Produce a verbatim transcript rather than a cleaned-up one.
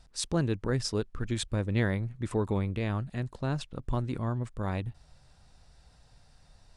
Splendid bracelet produced by veneering before going down and clasped upon the arm of bride.